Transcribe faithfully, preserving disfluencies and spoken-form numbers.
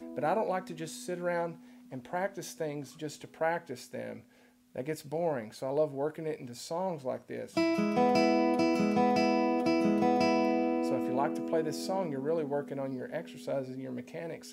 But I don't like to just sit around and practice things just to practice them. That gets boring. So I love working it into songs like this. So if you like to play this song, you're really working on your exercises and your mechanics